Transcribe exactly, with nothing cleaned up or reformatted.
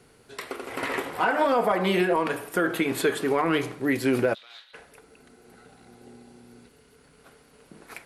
I don't know if I need it on the thirteen sixty-one. Let me resume that.